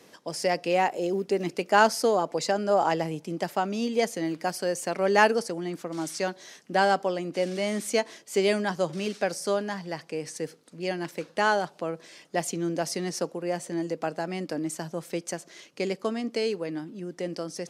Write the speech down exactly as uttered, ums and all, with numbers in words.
O sea que eh, U T E en este caso apoyando a las distintas familias, en el caso de Cerro Largo, según la información dada por la Intendencia, serían unas dos mil personas las que se vieron afectadas por las inundaciones ocurridas en el departamento en esas dos fechas que les comenté y bueno, y U T E entonces